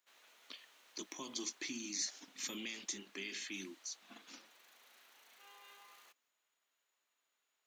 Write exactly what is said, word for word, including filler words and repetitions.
The pods of peas ferment in bare fields.